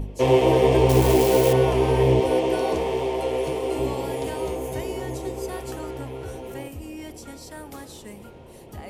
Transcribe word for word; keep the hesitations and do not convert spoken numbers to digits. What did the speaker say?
飞越春夏秋冬，飞越千山万水，带